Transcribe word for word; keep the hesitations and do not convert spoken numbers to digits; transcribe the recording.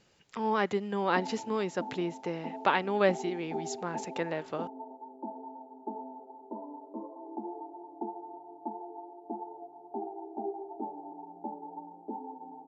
Oh, I didn't know. I just know it's a place there. But I know where is it already, Wisma, second level.